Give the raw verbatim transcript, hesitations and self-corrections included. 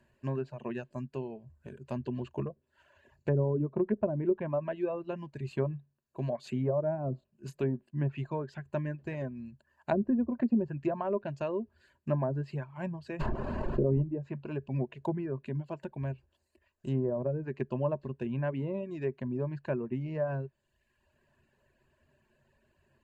no desarrolla tanto, eh, tanto músculo. Pero yo creo que para mí lo que más me ha ayudado es la nutrición. Como así, ahora estoy, me fijo exactamente en... Antes yo creo que si me sentía mal o cansado, nomás decía, ay, no sé. Pero hoy en día siempre le pongo, ¿qué he comido? ¿Qué me falta comer? Y ahora desde que tomo la proteína bien y de que mido mis calorías,